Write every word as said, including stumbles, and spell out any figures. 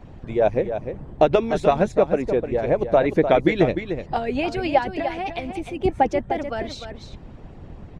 दिया है, अदम्य साहस का परिचय दिया है, वो तारीफ काबिल है। ये जो यात्रा है एनसीसी के पचहत्तर वर्ष